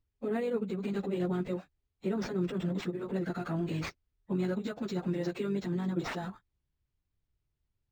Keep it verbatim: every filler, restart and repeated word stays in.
Olwaleero obudde bugenda kubeera bwa mpewo era omusana omutonotono gusuubirwa okulabikako akawungeezi. Omuyaga gujja kukuntira ku mbiro za kilomita munaana buli ssaawa.